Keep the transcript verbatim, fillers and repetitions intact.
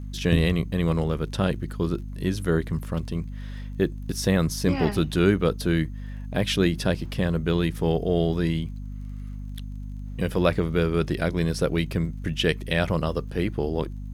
journey any, anyone will ever take, because it is very confronting. It it sounds simple yeah. to do, but to actually take accountability for all the, you know, for lack of a better word, the ugliness that we can project out on other people. Like,